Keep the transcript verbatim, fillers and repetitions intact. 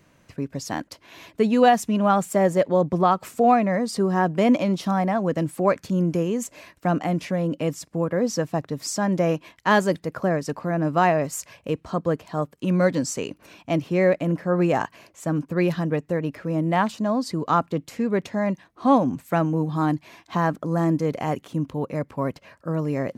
three percent. The U S, meanwhile, says it will block foreigners who have been in China within fourteen days from entering its borders effective Sunday as it declares the coronavirus a public health emergency. And here in Korea, some three hundred thirty Korean nationals who opted to return home from Wuhan have landed at Gimpo Airport earlier